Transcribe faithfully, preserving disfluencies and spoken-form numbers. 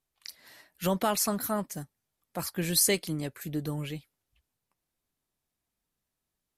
J'en parle sans crainte, parce que je sais qu'il n'y a plus de danger.